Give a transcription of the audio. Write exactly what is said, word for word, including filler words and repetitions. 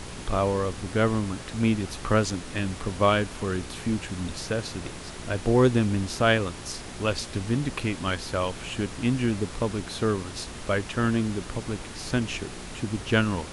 power of the government to meet its present and provide for its future necessities. I bore them in silence, lest to vindicate myself should injure the public service by turning the public censure to the general